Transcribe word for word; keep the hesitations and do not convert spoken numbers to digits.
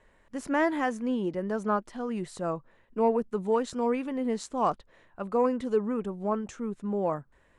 This man has need, and does not tell you so, nor with the voice, nor even in his thought, of going to the root of one truth more.